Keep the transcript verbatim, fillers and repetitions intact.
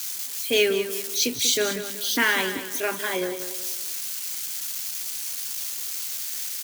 rhyw, sipsiwn, llai, fronhaul.